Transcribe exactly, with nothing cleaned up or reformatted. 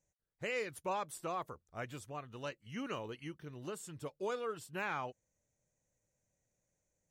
Hey, it's Bob Stauffer. I just wanted to let you know that you can listen to Oilers Now